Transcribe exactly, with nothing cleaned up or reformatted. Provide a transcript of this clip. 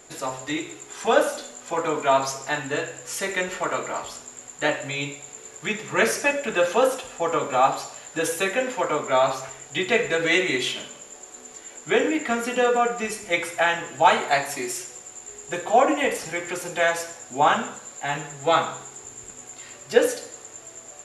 of the first photographs and the second photographs. That means with respect to the first photographs, the second photographs detect the variation. When we consider about this x and y axis, the coordinates represent as one and one. Just